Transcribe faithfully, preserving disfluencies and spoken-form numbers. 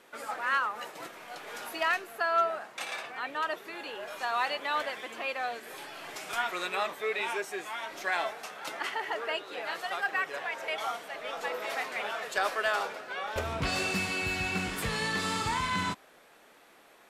Wow. See, I'm so, I'm not a foodie, so I didn't know that potatoes... For the non-foodies, this is trout. Thank you. I'm going to go back to my table, so I think my food's ready. Ciao for now.